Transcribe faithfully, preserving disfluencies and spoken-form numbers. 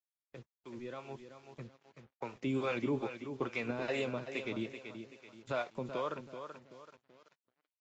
estuviéramos en, en, contigo en el grupo, porque nadie más te quería. O sea, con todo respeto,